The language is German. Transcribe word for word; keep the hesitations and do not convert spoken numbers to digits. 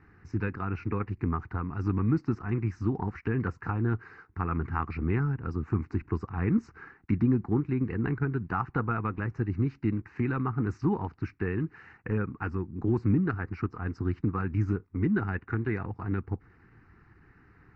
Sie da gerade schon deutlich gemacht haben. Also man müsste es eigentlich so aufstellen, dass keine parlamentarische Mehrheit, also fünfzig plus eins, die Dinge grundlegend ändern könnte, darf dabei aber gleichzeitig nicht den Fehler machen, es so aufzustellen, äh, also großen Minderheitenschutz einzurichten, weil diese Minderheit könnte ja auch eine Pop